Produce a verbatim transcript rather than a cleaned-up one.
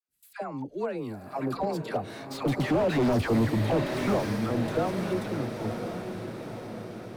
femåringen amerikanska som tycker jag att man kör mycket bortglömd, men den är